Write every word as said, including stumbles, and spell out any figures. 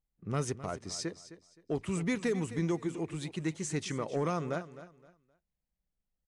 Nazi Partisi otuz bir Temmuz bin dokuz yüz otuz iki'deki seçime oranla